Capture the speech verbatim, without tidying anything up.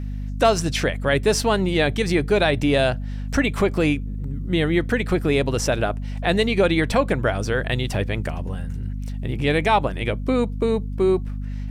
does the trick, right? This one, you know, gives you a good idea pretty quickly. You know, you're pretty quickly able to set it up. And then you go to your token browser and you type in goblin and you get a goblin. You go boop, boop, boop.